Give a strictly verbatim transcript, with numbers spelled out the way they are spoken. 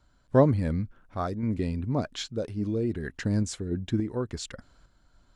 From him, Haydn gained much that he later transferred to the orchestra.